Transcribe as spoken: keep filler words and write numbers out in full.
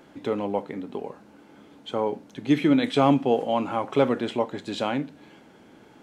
internal lock in the door. So to give you an example on how clever this lock is designed,